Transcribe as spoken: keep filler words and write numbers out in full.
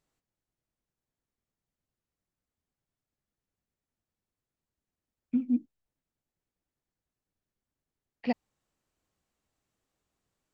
Ujú.